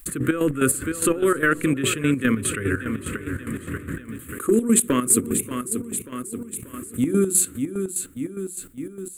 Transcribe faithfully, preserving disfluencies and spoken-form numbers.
to build this solar air conditioning demonstrator. Cool responsibly. Use, use, use, use.